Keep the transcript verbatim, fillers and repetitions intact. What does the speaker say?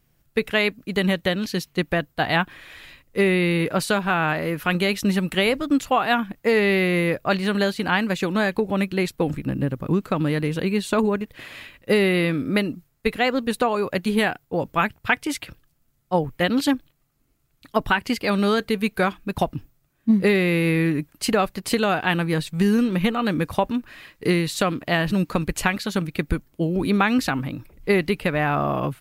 begreb i den her dannelsesdebat, der er. Øh, og så har Frank Eriksen ligesom grebet den, tror jeg, øh, og ligesom lavet sin egen version. Nu har jeg af god grund ikke læst bogen, fordi den netop er udkommet. Jeg læser ikke så hurtigt. Øh, men begrebet består jo af de her ord praktisk og dannelse. Og praktisk er jo noget af det, vi gør med kroppen. Mm. Øh, tit og ofte tilegner vi os viden med hænderne, med kroppen, øh, som er sådan nogle kompetencer, som vi kan bruge i mange sammenhæng. Øh, det kan være at